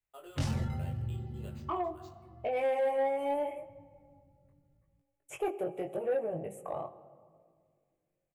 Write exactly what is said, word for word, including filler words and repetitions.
あれはライブににがつに行きました。えー、チケットって取れるんですか？